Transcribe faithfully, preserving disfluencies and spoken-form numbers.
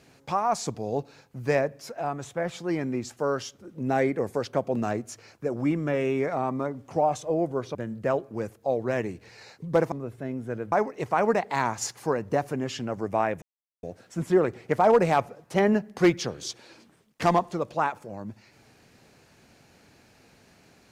possible that, um, especially in these first night or first couple nights, that we may um, cross over something dealt with already. But if some of the things that if I were, if I were to ask for a definition of revival, sincerely, if I were to have ten preachers come up to the platform